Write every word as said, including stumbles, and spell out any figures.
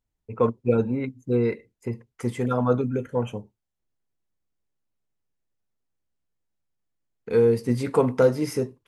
Et comme tu as dit, c'est c'est- c'est une arme à double tranchant. Euh, je t'ai dit, comme tu as dit, c'est